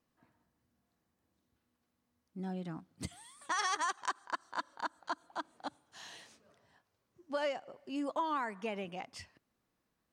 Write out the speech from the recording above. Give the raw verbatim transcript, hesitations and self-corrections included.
No, you don't. Well, you are getting it.